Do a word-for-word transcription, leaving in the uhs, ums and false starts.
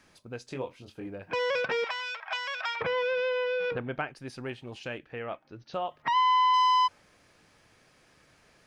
But there's two options for you there. Then we're back to this original shape here up to the top.